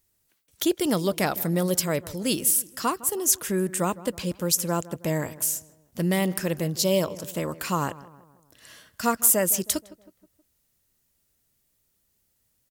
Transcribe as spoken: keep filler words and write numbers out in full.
Keeping a lookout for military police, Cox and his crew dropped the papers throughout the barracks. The men could have been jailed if they were caught. Cox says he took